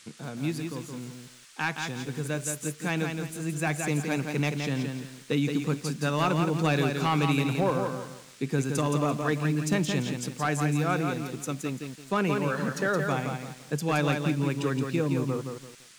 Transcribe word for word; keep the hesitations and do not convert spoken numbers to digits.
uh, musicals and action, because that's the kind of it's the exact same kind of connection that you could put to, that a lot of people apply to comedy and horror, because it's all about breaking the tension and surprising the audience with something funny or terrifying. That's why like people like Jordan Peele move over